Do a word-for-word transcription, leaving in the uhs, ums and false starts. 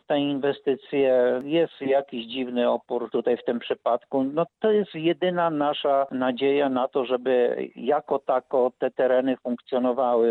ta inwestycja, jest jakiś dziwny opór tutaj w tym przypadku. No to jest jedyna nasza nadzieja na to, żeby jako tako te tereny funkcjonowały.